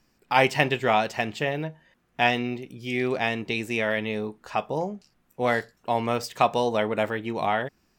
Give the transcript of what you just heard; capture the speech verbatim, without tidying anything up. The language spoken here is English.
I tend to draw attention, and you and Daisy are a new couple, or almost couple, or whatever you are.